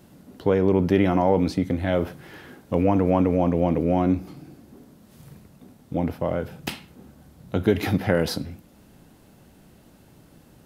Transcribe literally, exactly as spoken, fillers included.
play a little ditty on all of them, so you can have a one to one to one to one to one, one to five, a good comparison.